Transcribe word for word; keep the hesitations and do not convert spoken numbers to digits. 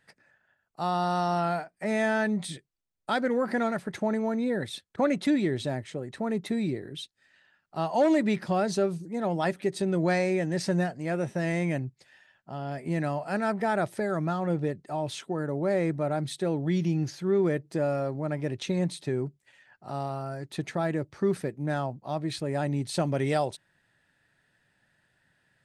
Uh, and I've been working on it for twenty-one years, twenty-two years, actually, twenty-two years, uh, only because of, you know, life gets in the way and this and that and the other thing. And, uh, you know, and I've got a fair amount of it all squared away, but I'm still reading through it, uh, when I get a chance to, uh, to try to proof it. Now, obviously I need somebody else